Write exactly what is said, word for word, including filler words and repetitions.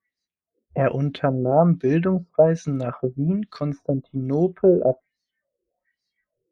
Er unternahm Bildungsreisen nach Wien, Konstantinopel, Athen